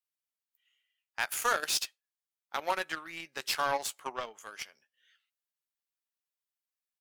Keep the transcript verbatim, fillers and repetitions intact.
At first, I wanted to read the Charles Perrault version.